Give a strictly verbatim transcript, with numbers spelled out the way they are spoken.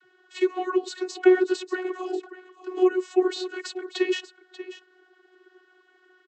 Few mortals can spare the spring of hope, the motive force of expectation.